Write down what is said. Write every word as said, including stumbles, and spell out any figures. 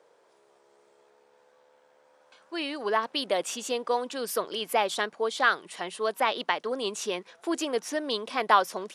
位于五拉壁的七仙宫就耸立在山坡上，传说在一百多年前，附近的村民看到从